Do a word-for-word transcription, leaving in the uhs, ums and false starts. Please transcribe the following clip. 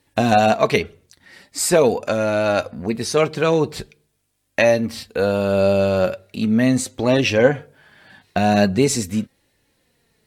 Uh, okay, so uh, with a sore throat and uh, immense pleasure, uh, this is the